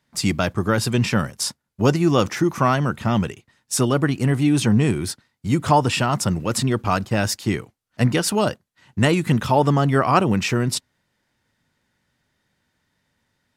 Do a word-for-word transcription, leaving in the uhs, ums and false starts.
To you by Progressive Insurance. Whether you love true crime or comedy, celebrity interviews or news, you call the shots on what's in your podcast queue. And guess what? Now you can call them on your auto insurance.